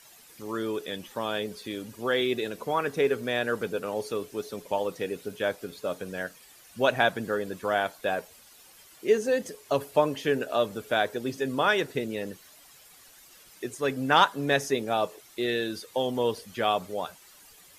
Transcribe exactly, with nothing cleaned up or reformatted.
through and trying to grade in a quantitative manner, but then also with some qualitative, subjective stuff in there, what happened during the draft that isn't a function of the fact, at least in my opinion, it's like not messing up is almost job one.